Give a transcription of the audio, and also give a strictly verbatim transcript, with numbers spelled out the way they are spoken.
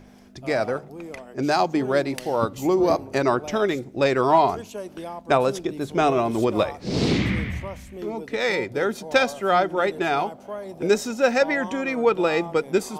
together, and that'll be ready for our glue up and our turning later on. Now let's get this mounted on the wood lathe. Okay, there's a test drive right now, and this is a heavier duty wood lathe, but this is